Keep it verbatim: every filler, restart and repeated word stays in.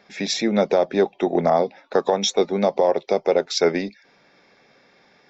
edifici una tàpia octogonal que consta d'una porta per accedir